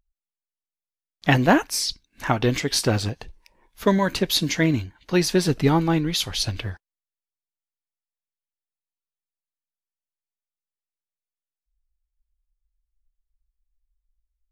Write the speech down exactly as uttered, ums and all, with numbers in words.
And that's how Dentrix does it. For more tips and training, please visit the Online Resource Center.